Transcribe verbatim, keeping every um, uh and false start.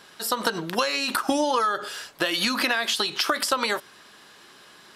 Something way cooler that you can actually trick some of your